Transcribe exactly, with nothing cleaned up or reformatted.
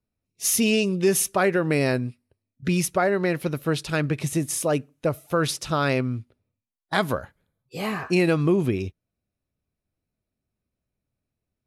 seeing this Spider-Man be Spider-Man for the first time because it's like the first time ever. Yeah. In a movie.